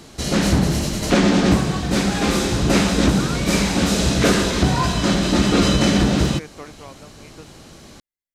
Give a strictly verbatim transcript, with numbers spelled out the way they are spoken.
थोड़ी प्रॉब्लम हुई तो